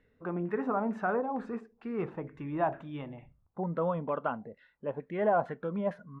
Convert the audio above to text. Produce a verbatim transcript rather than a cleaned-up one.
Lo que me interesa también saber, Agus, es qué efectividad tiene. Punto muy importante. La efectividad de la vasectomía es